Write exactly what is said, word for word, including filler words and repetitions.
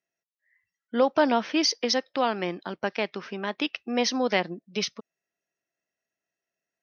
L'OpenOffice és actualment el paquet ofimàtic més modern disponible.